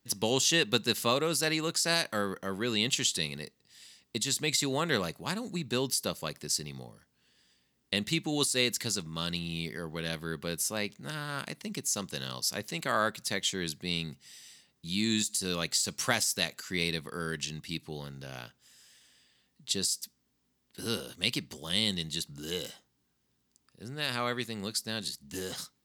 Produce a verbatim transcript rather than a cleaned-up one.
it's bullshit, but the photos that he looks at are, are really interesting. And it, it just makes you wonder, like, why don't we build stuff like this anymore? And people will say it's because of money or whatever, but it's like, nah, I think it's something else. I think our architecture is being used to, like, suppress that creative urge in people and uh, just ugh, make it bland and just bleh. Isn't that how everything looks now? Just ugh.